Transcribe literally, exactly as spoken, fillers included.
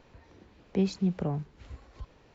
песни про